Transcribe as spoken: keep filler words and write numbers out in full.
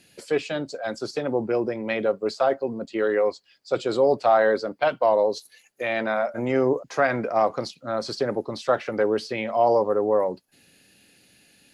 efficient and sustainable building made of recycled materials, such as old tires and P E T bottles, and a new trend of cons- uh, sustainable construction that we're seeing all over the world.